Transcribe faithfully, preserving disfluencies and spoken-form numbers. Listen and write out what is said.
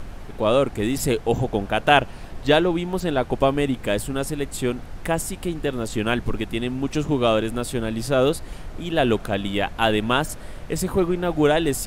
Ecuador, que dice ojo con Qatar. Ya lo vimos en la Copa América, es una selección casi que internacional porque tiene muchos jugadores nacionalizados y la localía. Además, ese juego inaugural es